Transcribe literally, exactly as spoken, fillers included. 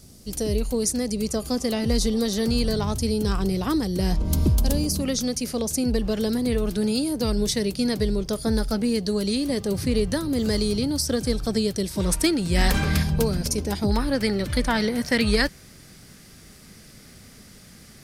التاريخ إسناد بطاقات العلاج المجاني للعاطلين عن العمل. رئيس لجنة فلسطين بالبرلمان الأردني يدعو المشاركين بالملتقى النقابي الدولي لتوفير الدعم المالي لنصرة القضية الفلسطينية. وافتتاح معرض للقطع الأثرية